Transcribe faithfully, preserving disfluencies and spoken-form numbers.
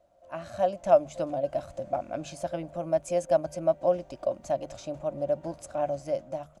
ახალი თავმჯდომარე გახდება. Ამ შესახებ ინფორმაციას გამოცემა პოლიტიკომ საკითხში ინფორმირებულ წყაროზე დახვდა.